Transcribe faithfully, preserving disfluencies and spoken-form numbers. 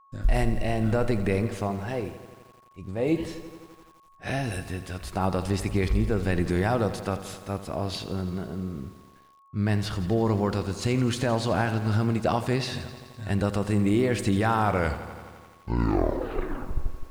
Ja. En, en ja. dat ik denk van, hé, hey, ik weet, hè, dat, dat, nou dat wist ik eerst niet, dat weet ik door jou, dat, dat, dat als een, een mens geboren wordt, dat het zenuwstelsel eigenlijk nog helemaal niet af is. Ja. En dat dat in de eerste jaren